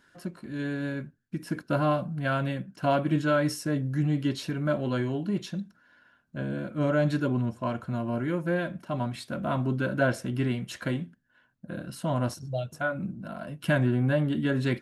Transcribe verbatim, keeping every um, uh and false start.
Artık e, bir tık daha yani tabiri caizse günü geçirme olayı olduğu için e, öğrenci de bunun farkına varıyor ve tamam işte ben bu de- derse gireyim çıkayım. E, sonrası zaten e, kendiliğinden ge- gelecek.